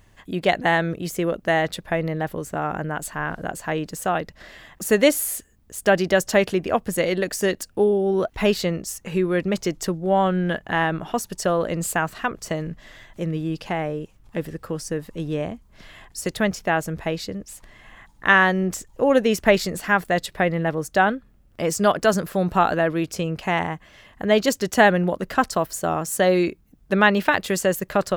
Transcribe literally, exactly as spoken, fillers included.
You get them, you see what their troponin levels are, and that's how that's how you decide. So this study does totally the opposite. It looks at all patients who were admitted to one um, hospital in Southampton in the U K over the course of a year. So twenty thousand patients. And all of these patients have their troponin levels done. It's not, it doesn't form part of their routine care. And they just determine what the cut-offs are. So the manufacturer says the cut-off